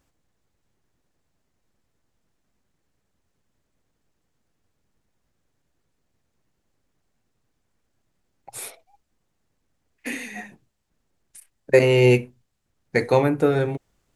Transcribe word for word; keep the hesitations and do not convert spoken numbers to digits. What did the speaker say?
Te, te comen todo el mundo.